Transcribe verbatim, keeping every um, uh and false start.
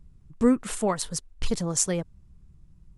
Brute force was pitilessly